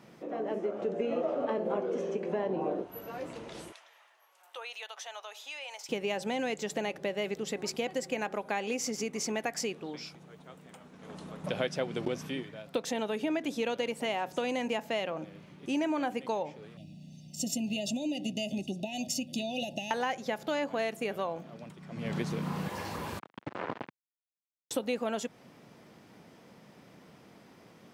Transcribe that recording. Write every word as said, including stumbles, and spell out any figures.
And it to be an artistic venue. Το ίδιο το ξενοδοχείο είναι σχεδιασμένο έτσι ώστε να εκπαιδεύει τους επισκέπτες και να προκαλεί συζήτηση μεταξύ τους. Το ξενοδοχείο με τη χειρότερη θέα, αυτό είναι ενδιαφέρον. Είναι μοναδικό. Σε συνδυασμό με την τέχνη του Banksy και όλα τα άλλα, γι' αυτό έχω έρθει εδώ. Στον τοίχο ενός